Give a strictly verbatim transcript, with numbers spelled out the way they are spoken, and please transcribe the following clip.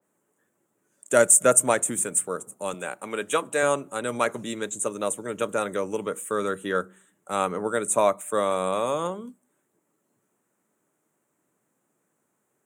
That's that's my two cents worth on that. I'm going to jump down. I know Michael B mentioned something else. We're going to jump down and go a little bit further here. Um, and we're going to talk from